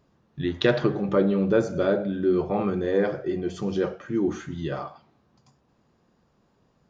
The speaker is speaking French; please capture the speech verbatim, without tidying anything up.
Les quatre compagnons d'Hasbad le remmenèrent et ne songèrent plus au fuyard.